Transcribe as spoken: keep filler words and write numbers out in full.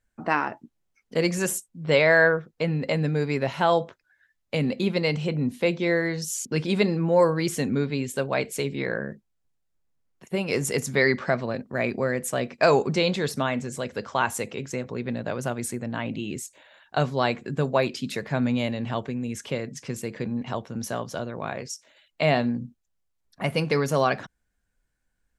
that. It exists there in, in the movie The Help, and even in Hidden Figures, like even more recent movies, the white savior thing is, it's very prevalent, right? Where it's like, oh, Dangerous Minds is like the classic example, even though that was obviously the nineties, of like the white teacher coming in and helping these kids because they couldn't help themselves otherwise. And I think there was a lot of